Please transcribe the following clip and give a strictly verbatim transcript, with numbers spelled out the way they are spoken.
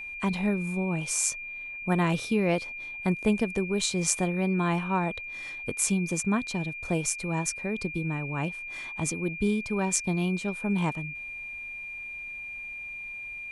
And her voice, when I hear it and think of the wishes that are in my heart, it seems as much out of place to ask her to be my wife as it would be to ask an angel from heaven.